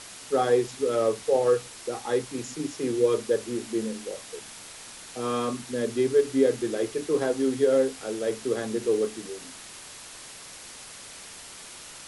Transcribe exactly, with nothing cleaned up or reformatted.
Prize uh, for the I P C C work that he's been involved in. Um, now, David, we are delighted to have you here. I'd like to hand it over to you.